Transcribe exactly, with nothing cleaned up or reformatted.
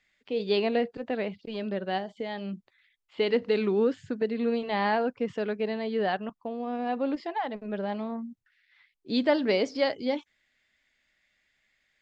que lleguen los extraterrestres y en verdad sean seres de luz súper iluminados que solo quieren ayudarnos como a evolucionar, en verdad no. Y tal vez ya, ya